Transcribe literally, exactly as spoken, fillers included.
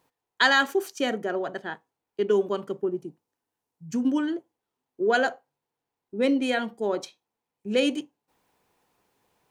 ala fof ciergal wadata e dow gonka politique jumbul wala wendiyan koje leydi